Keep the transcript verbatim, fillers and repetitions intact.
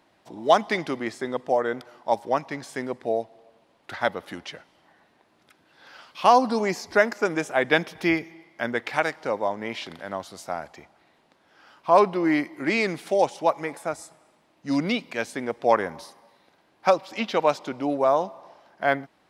wanting to be Singaporean, of wanting Singapore to have a future. How do we strengthen this identity and the character of our nation and our society? How do we reinforce what makes us unique as Singaporeans? Helps each of us to do well and